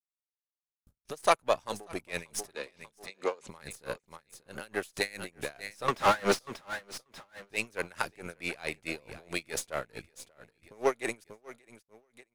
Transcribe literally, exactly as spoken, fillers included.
Let's talk about humble beginnings today, and growth mindset, mindset, and understanding that sometimes, sometimes, sometimes things are not going to be ideal when we get started. When we're getting, when we're getting, when we're getting